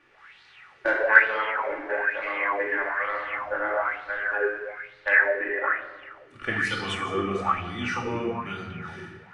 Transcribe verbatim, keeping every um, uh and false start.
خیلی سپاسگزارم از همراهی شما.